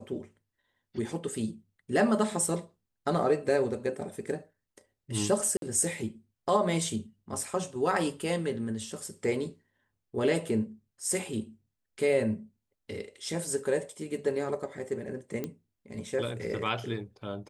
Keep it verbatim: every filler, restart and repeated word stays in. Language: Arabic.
طول ويحطوا فيه. لما ده حصل انا قريت ده، وده بجد على فكره، مم. الشخص اللي صحي اه ماشي ما صحاش بوعي كامل من الشخص التاني، ولكن صحي كان آه، شاف ذكريات كتير جدا ليها علاقه بحياه البني ادم التاني، يعني لا شاف انت آه، تبعت لي، ك- انت انت